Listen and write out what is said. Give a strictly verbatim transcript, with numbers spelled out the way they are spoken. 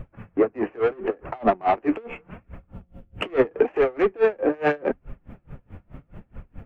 γιατί θεωρείται αναμάρτητος και θεωρείται ε,